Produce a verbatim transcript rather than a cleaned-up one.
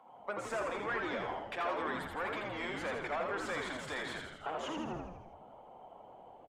one seventy Radio, Calgary's breaking news and conversation station.